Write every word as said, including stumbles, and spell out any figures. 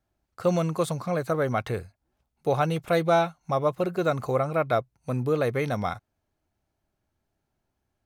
खोमोन गसंखांलायथारबाय माथो, बहानिफ्रायबा माबाफोर गोदान खौरां रादाब मोनबो लायबाय नामा?